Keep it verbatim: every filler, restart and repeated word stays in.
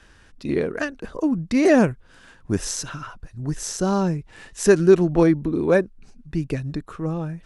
Dear and oh dear, with sob and with sigh, said Little Boy Blue, and began to cry.